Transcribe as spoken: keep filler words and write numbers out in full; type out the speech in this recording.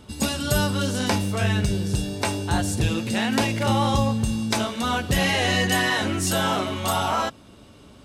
With lovers and friends, I still can recall. Some are dead and some are